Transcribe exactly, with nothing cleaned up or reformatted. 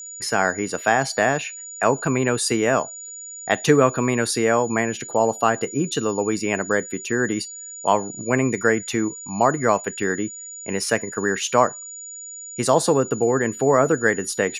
sire. He's a fast dash, El Camino C L. At two, El Camino C L managed to qualify to each of the Louisiana-bred futurities while winning the Grade two Mardi Gras futurity in his second career start. He's also lit the board in four other graded stakes